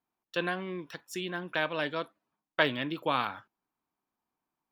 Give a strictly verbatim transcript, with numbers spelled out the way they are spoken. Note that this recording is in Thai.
จะนั่งแท็กซี่นั่ง Grab อะไรก็ไปอย่างงั้นดีกว่า